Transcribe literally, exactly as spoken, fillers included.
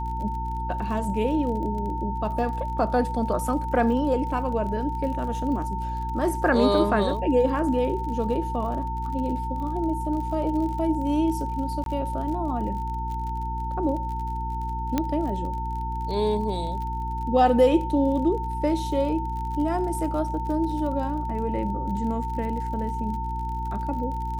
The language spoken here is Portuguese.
rasguei o, o papel, o papel de pontuação, que pra mim ele tava guardando porque ele tava achando o máximo. Mas pra mim, uhum. tanto faz. Eu peguei, rasguei, joguei fora. Aí ele falou, ai, mas você não faz, não faz isso, que não sei o que. Eu falei, não, olha, acabou. Não tem mais jogo. Uhum. Guardei tudo, fechei. Ele, ah, mas você gosta tanto de jogar. Aí eu olhei de novo pra ele e falei assim, acabou.